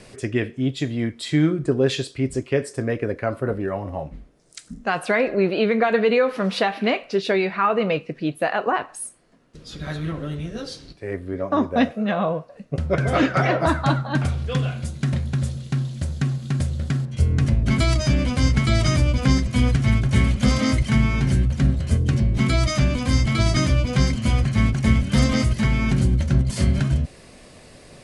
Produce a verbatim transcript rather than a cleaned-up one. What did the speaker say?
to give each of you two delicious pizza kits to make in the comfort of your own home. That's right. We've even got a video from Chef Nick to show you how they make the pizza at Lep's. So guys, we don't really need this? Dave, we don't need oh, that. No. Feel that.